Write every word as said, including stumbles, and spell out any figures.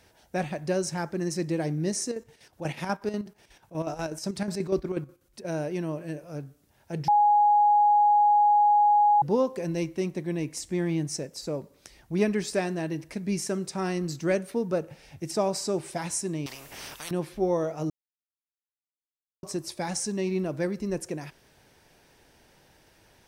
that ha- does happen, and they say, did I miss it? What happened? Uh, sometimes they go through a, uh, you know, a, a, a book, and they think they're going to experience it. So we understand that it could be sometimes dreadful, but it's also fascinating. I know for a lot of it's fascinating of everything that's going to happen.